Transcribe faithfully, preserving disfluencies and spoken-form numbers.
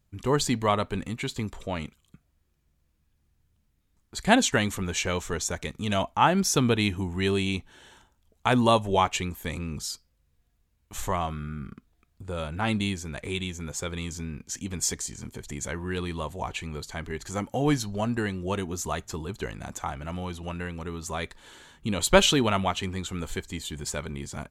Dorsey brought up an interesting point. It's kind of straying from the show for a second. You know, I'm somebody who really, I love watching things from the nineties and the eighties and the seventies and even sixties and fifties. I really love watching those time periods because I'm always wondering what it was like to live during that time. And I'm always wondering what it was like, you know, especially when I'm watching things from the fifties through the seventies. I,